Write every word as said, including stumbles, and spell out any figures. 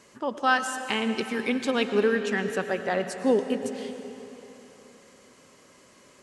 Plus, and if you're into like literature and stuff like that, it's cool. It's